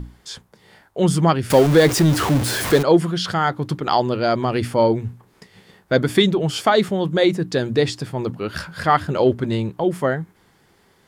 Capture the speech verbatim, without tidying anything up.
Onze marifoon werkte niet goed. Ik ben overgeschakeld op een andere marifoon. Wij bevinden ons vijfhonderd meter ten westen van de brug. Graag een opening. Over.